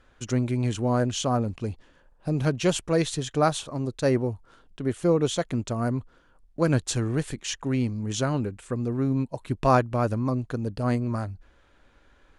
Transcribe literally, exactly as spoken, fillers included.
was drinking his wine silently, and had just placed his glass on the table to be filled a second time, when a terrific scream resounded from the room occupied by the monk and the dying man.